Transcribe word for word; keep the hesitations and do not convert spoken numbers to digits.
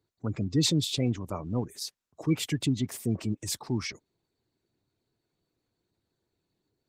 When conditions change without notice, quick strategic thinking is crucial.